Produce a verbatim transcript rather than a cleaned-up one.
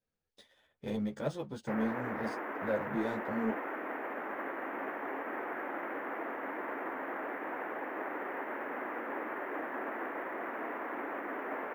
En mi caso, pues también es la vida como